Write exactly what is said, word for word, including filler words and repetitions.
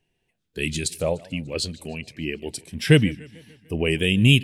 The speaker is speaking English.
They just felt he wasn't going to be able to contribute the way they needed.